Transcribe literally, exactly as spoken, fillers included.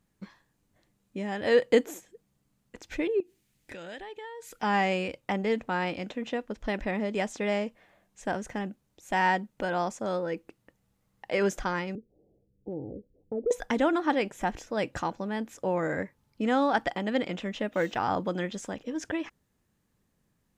Yeah, it, it's it's pretty good, I guess. I ended my internship with Planned Parenthood yesterday, so that was kind of sad, but also like it was time. Mm. I just I don't know how to accept like compliments or you know at the end of an internship or a job when they're just like it was great.